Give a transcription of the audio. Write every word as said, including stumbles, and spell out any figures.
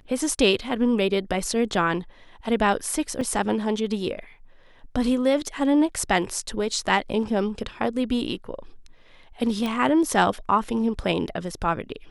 His estate had been rated by Sir John at about six or seven hundred a year, but he lived at an expense to which that income could hardly be equal, and he had himself often complained of his poverty.